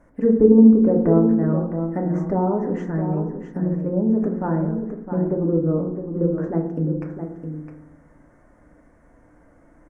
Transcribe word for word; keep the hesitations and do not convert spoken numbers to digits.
It was beginning to get dark now, and the stars were shining, and the flames of the fire made the river look like ink.